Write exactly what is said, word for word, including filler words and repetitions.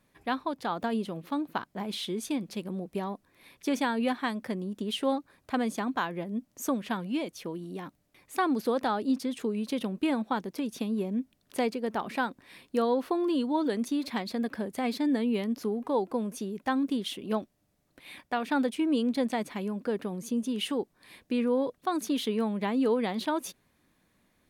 然后找到一种方法来实现这个目标。就像约翰·肯尼迪说，他们想把人送上月球一样。萨姆索岛一直处于这种变化的最前沿。在这个岛上，由风力涡轮机产生的可再生能源足够供给当地使用。岛上的居民正在采用各种新技术，比如放弃使用燃油燃烧器，